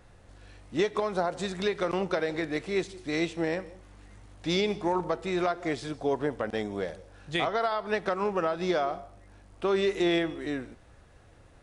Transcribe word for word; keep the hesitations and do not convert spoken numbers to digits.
ये कौन सा हर चीज के लिए कानून करेंगे? देखिए इस देश में तीन करोड़ बत्तीस लाख केसेस कोर्ट में पेंडिंग हुए हैं। अगर आपने कानून बना दिया तो ये, ये